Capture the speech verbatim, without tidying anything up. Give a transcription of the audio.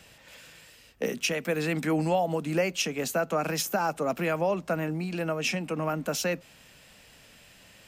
Eh, c'è per esempio un uomo di Lecce che è stato arrestato la prima volta nel millenovecentonovantasette